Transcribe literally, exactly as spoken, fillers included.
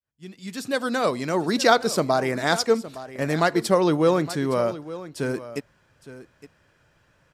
You you just never know. You know, reach out to somebody and ask them, and they might be totally willing to uh, to.